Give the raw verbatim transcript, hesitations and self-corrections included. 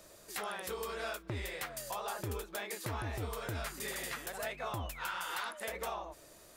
Swing, do it up then. All I do is bang and swing. Do it up then. Now take off, uh, take off.